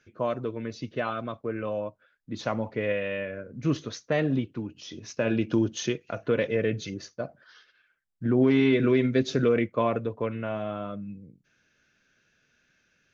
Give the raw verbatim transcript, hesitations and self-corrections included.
ricordo come si chiama, quello diciamo che, giusto, Stanley Tucci, Stanley Tucci, attore e regista. Lui, lui invece lo ricordo con, ehm,